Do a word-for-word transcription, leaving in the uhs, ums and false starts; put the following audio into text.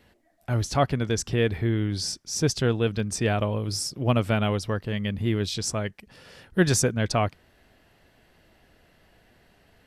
I was talking to this kid whose sister lived in Seattle. It was one event I was working, and he was just like, we were just sitting there talking.